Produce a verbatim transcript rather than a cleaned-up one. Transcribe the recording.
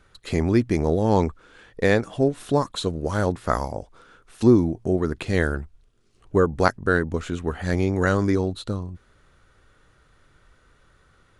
came leaping along, and whole flocks of wildfowl flew over the cairn, where blackberry bushes were hanging round the old stone.